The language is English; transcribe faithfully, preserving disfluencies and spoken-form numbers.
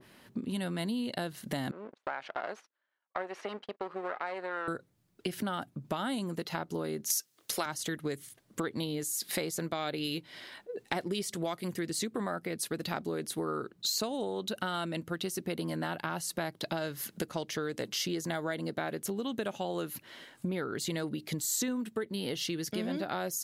you know, many of them, slash us, are the same people who were either, if not buying the tabloids plastered with Britney's face and body, at least walking through the supermarkets where the tabloids were sold um, and participating in that aspect of the culture that she is now writing about. It's a little bit a hall of mirrors. You know, we consumed Britney as she was given mm-hmm. to us.